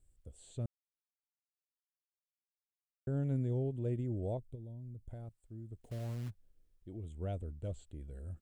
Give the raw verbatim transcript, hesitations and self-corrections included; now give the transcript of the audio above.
The sun. Aaron and the old lady walked along the path through the corn. It was rather dusty there.